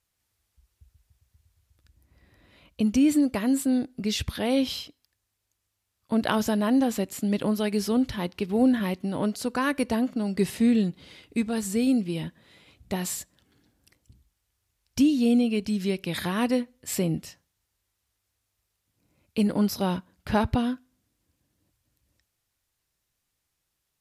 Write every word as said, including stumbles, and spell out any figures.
In diesem ganzen Gespräch und Auseinandersetzen mit unserer Gesundheit, Gewohnheiten und sogar Gedanken und Gefühlen übersehen wir, dass diejenige, die wir gerade sind, in unserer Körper,